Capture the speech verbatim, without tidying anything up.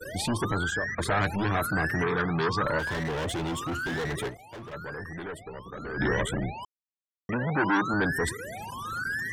I sidste par sæsoner, og så har de haft marginalerne med sig, og kommer også ind i slutspil, hvor man tænker, hold da, hvordan kunne det der stå op, og der lavede de også en lille bevæbning, men for